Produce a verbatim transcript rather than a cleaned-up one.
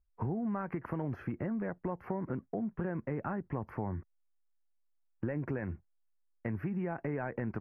Hoe maak ik van ons VMware-platform een on-prem A I-platform? Lenklen, NVIDIA A I Enterprise.